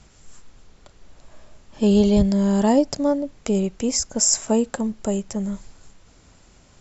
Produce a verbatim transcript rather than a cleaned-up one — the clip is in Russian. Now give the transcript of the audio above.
елена райтман переписка с фейком пейтона